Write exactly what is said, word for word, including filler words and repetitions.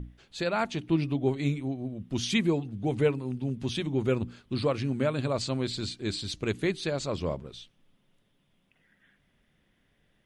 será a atitude do o possível governo, de um possível governo do Jorginho Mello em relação a esses, esses prefeitos e a essas obras?